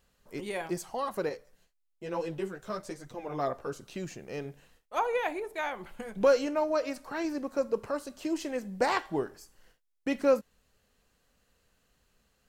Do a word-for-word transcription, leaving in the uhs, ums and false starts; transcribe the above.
It, yeah. It's hard for that, you know, in different contexts, it come with a lot of persecution. And oh, yeah, he's got... But you know what? It's crazy because the persecution is backwards. Because